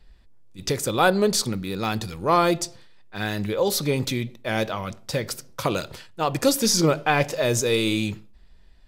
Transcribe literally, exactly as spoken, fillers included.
The text alignment is going to be aligned to the right, and we're also going to add our text color. Now, because this is going to act as a